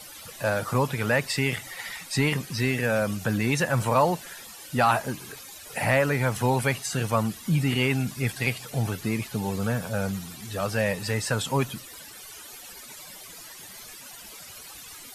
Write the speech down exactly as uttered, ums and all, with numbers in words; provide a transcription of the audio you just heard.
uh, grote gelijk, zeer, zeer, zeer uh, belezen. En vooral, ja, heilige voorvechtster van iedereen heeft recht om verdedigd te worden. Hè. Uh, ja, zij, zij is zelfs ooit